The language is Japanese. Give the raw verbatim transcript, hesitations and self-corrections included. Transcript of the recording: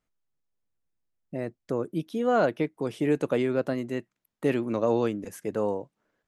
えっと、行きは結構昼とか夕方にで出るのが多いんですけど